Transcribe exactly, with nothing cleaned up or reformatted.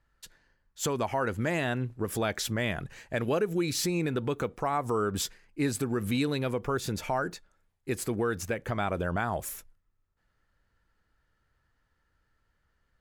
So the heart of man reflects man. And what have we seen in the book of Proverbs is the revealing of a person's heart? It's the words that come out of their mouth.